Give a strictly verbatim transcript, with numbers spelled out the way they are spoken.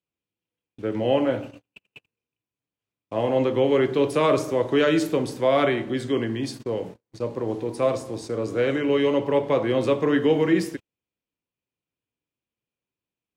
demone. A on onda govori to carstvo, ako ja istom stvari izgonim isto, zapravo to carstvo se razdelilo i ono propada. I on zapravo i govori istinu.